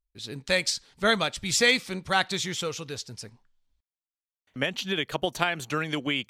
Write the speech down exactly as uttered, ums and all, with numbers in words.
And thanks very much. Be safe and practice your social distancing. Mentioned it a couple times during the week.